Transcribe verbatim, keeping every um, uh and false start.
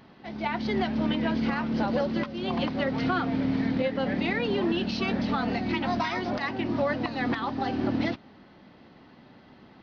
Adaptation that flamingos have to filter feeding is their tongue. They have a very unique shaped tongue that kind of fires back and forth in their mouth like a pistol.